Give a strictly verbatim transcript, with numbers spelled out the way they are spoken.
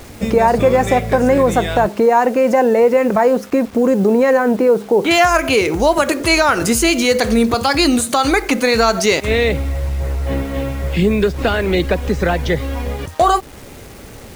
केआरके जैसे एक्टर नहीं हो सकता। केआरके इज अ लेजेंड भाई, उसकी पूरी दुनिया जानती है उसको। केआरके वो भटकते गांड जिसे ये तक नहीं पता कि हिंदुस्तान में कितने राज्य हैं। हिंदुस्तान में इकतीस राज्य हैं।